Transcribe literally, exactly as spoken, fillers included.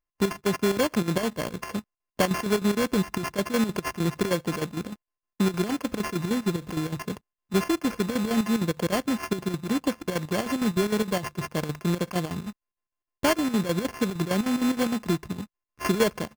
После урока задолжаются. Там сегодня ротинские с котлетниковскими стрелки дадут. Негромко процедил приятель. Высокий худой блондин в аккуратных светлых брюках и обглаженной белой рубашке с короткими рукавами. Парень недоверчиво глянул на него, накрикнул: «Светка,